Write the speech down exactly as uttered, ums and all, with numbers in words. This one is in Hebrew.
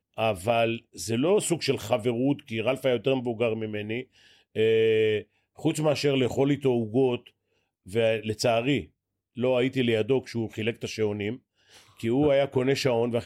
אבל זה לא סוג של חברות, כי רלף היה יותר מבוגר ממני, חוץ מאשר לאכול איתו עוגות, ולצערי, לא הייתי לידו כשהוא חילק את השעונים, כי הוא היה קונה שעון,